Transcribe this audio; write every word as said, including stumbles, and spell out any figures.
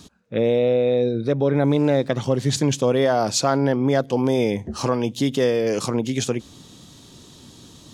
Ε, δεν μπορεί να μην καταχωρηθεί στην ιστορία σαν μια τομή χρονική και, χρονική και ιστορική.